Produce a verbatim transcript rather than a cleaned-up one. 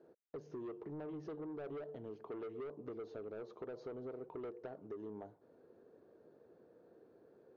Estudió primaria y secundaria en el Colegio de los Sagrados Corazones de Recoleta de Lima.